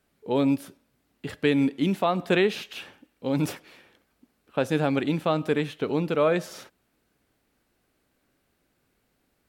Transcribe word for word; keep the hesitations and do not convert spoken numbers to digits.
Und ich bin Infanterist und ich weiss nicht, haben wir Infanteristen unter uns?